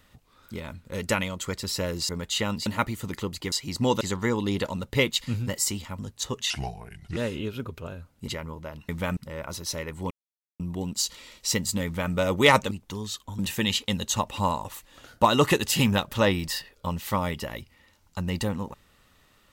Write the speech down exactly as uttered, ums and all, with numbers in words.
Yeah, uh, Danny on Twitter says, "From a chance and happy for the club's gifts. He's more than he's a real leader on the pitch. Mm-hmm. Let's see how on the touchline." Yeah, he was a good player in general. Then, November, uh, as I say, they've won once since November. We had them. He does on to finish in the top half, but I look at the team that played on Friday, and they don't look like